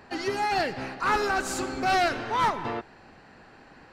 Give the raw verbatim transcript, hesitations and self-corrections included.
Ye, Allah sumber. Wow.